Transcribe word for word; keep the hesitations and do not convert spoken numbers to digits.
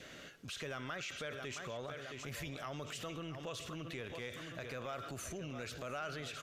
se calhar mais perto da escola. Enfim, há uma questão que eu não posso prometer, que é acabar com o fumo nas paragens